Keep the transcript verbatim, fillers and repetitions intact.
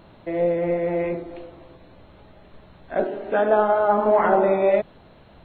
السلام عليكم.